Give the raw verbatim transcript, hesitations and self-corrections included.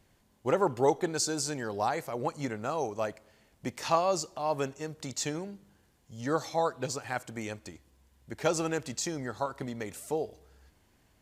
Whatever brokenness is in your life, I want you to know, like, because of an empty tomb, your heart doesn't have to be empty. Because of an empty tomb, your heart can be made full.